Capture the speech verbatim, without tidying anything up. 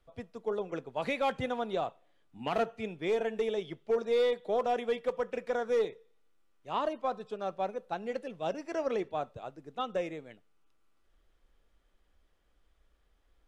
தப்பித்துக் கொள்ள உங்களுக்கு வகை காட்டினவன் யார்? மரத்தின் வேரண்டையில இப்பொழுதே கோடாரி வைக்கப்பட்டிருக்கிறது. யாரை பார்த்து சொன்னார் பாருங்க? தன்னிடத்தில் வருகிறவர்களை பார்த்து. அதுக்கு தான் தைரியம் வேணும்.